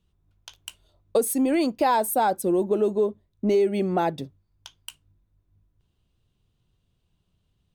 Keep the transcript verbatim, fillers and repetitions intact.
Osimiri nke asaa toro ogologo na-eri mmadụ.